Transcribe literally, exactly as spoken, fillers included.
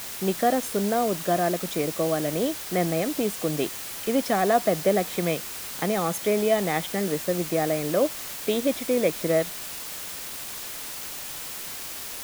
నికర సున్నా ఉద్గారాలకు చేరుకోవాలని నిర్ణయం తీసుకుంది. ఇది చాలా పెద్ద లక్ష్యమే అని ఆస్ట్రేలియా నేషనల్ విశ్వవిద్యాలయంలో పీహెచ్డీ లెక్చరర్